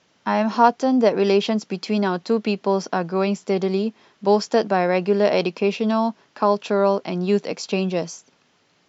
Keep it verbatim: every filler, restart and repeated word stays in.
I am heartened that relations between our two peoples are growing steadily bolstered by regular educational cultural and youth exchanges